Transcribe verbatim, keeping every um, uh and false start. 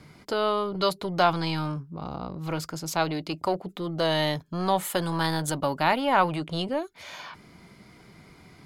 доста отдавна имам а, връзка с аудиото и колкото да е нов феноменът за България, аудиокнига,